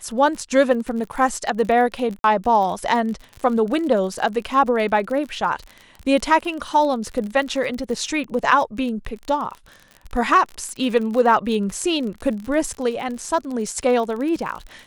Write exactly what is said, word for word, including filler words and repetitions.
once driven from the crest of the barricade by balls and from the windows of the cabaret by grapeshot, the attacking columns could venture into the street without being picked off. Perhaps, even without being seen, could briskly and suddenly scale the redoubt,